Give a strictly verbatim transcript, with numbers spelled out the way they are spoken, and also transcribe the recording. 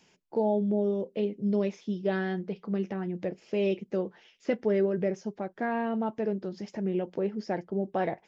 cómodo, eh, no es gigante, es como el tamaño perfecto, se puede volver sofá cama, pero entonces también lo puedes usar como para